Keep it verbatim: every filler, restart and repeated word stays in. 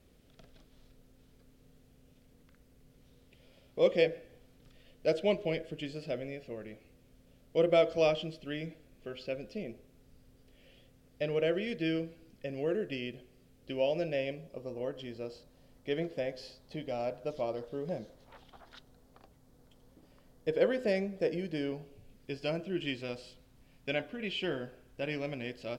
Okay, that's one point for Jesus having the authority. What about Colossians three, verse seventeen? And whatever you do, in word or deed, do all in the name of the Lord Jesus, giving thanks to God the Father through him. If everything that you do is done through Jesus, then I'm pretty sure that eliminates us